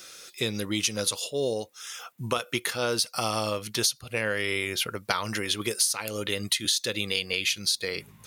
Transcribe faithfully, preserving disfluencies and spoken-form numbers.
in the region as a whole, but because of disciplinary sort of boundaries, we get siloed into studying a nation state.